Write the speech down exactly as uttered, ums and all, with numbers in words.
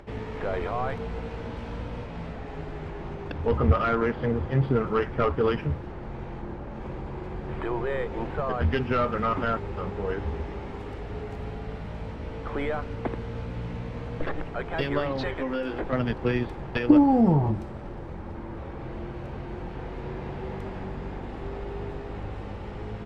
Gauge high. Welcome to iRacing's incident rate calculation. Still there, inside. It's a good job they're not masked employees. Clear. Okay, stay low, over there in front of me, please. Stay low. Ooh.